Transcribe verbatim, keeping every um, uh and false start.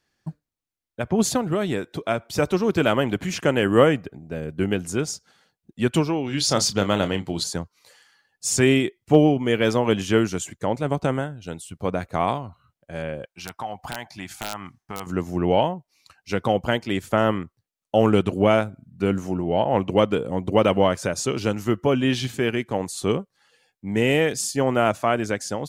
La position de Roy, il a, a, ça a toujours été la même. Depuis que je connais Roy de deux mille dix, il a toujours eu sensiblement la même position. C'est, pour mes raisons religieuses, je suis contre l'avortement. Je ne suis pas d'accord. Euh, je comprends que les femmes peuvent le vouloir. Je comprends que les femmes ont le droit de le vouloir, ont le droit, de, ont le droit d'avoir accès à ça. Je ne veux pas légiférer contre ça. Mais si on a à faire des actions,